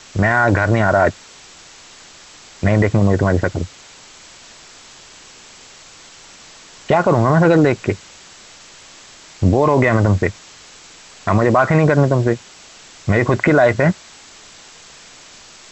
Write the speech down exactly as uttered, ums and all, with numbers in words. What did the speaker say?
मैं घर नहीं आ रहा आज, नहीं देखनी मुझे तुम्हारी शक्ल। क्या करूंगा मैं शक्ल देख के? बोर हो गया मैं तुमसे, अब मुझे बात ही नहीं करनी तुमसे। मेरी खुद की लाइफ है।